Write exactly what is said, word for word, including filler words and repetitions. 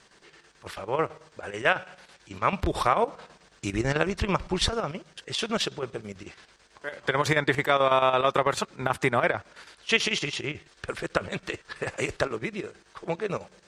Por favor, vale ya. Y me ha empujado y viene el árbitro y me ha expulsado a mí. Eso no se puede permitir. ¿Tenemos identificado a la otra persona? Nafti no era. Sí, sí, sí, sí, perfectamente. Ahí están los vídeos. ¿Cómo que no?